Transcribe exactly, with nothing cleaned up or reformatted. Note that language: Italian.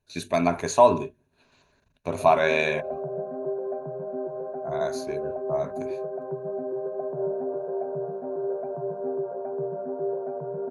si spende anche soldi per fare... Eh sì, infatti.